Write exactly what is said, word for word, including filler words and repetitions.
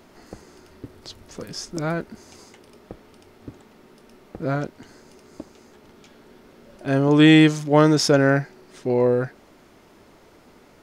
Let's place that. That. And we'll leave one in the center for